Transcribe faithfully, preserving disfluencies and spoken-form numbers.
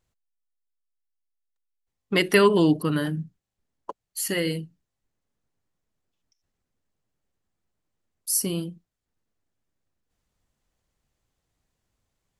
Meteu o louco, né? Sei, sim.